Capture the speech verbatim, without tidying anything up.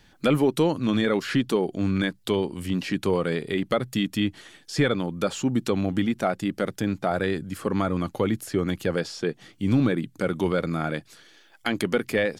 Dal voto non era uscito un netto vincitore e i partiti si erano da subito mobilitati per tentare di formare una coalizione che avesse i numeri per governare, anche perché